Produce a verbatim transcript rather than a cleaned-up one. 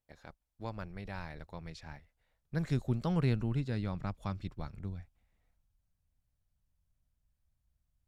นะครับว่ามันไม่ได้แล้วก็ไม่ใช่นั่นคือคุณต้องเรียนรู้ที่จะยอมรับความผิดหวังด้วย